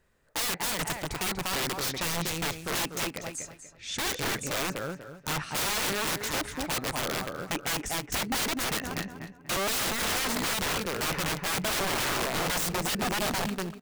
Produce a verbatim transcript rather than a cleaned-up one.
As photographer exchanging free blankets. Short answer, a higher trip photographer, the ex-exhibition. Or a higher